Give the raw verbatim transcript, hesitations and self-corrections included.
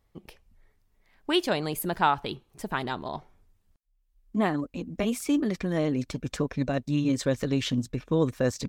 We join Lisa McCarthy to find out more. Now, it may seem a little early to be talking about New Year's resolutions before the first of